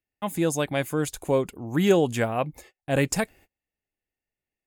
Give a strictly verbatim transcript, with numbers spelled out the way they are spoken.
Now feels like my first, quote, real job at a tech